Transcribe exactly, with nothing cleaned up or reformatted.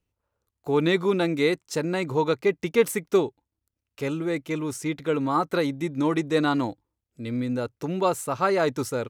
ಕೊನೆಗೂ ನಂಗೆ ಚೆನ್ನೈಗ್ ಹೋಗಕ್ಕೆ ಟಿಕೆಟ್ ಸಿಕ್ತು. ಕೆಲ್ವೇ ಕೆಲ್ವು ಸೀಟ್ಗಳ್ ಮಾತ್ರ ಇದ್ದಿದ್ ನೋಡಿದ್ದೆ ನಾನು. ನಿಮ್ಮಿಂದ ತುಂಬಾ ಸಹಾಯ ಆಯ್ತು ಸರ್.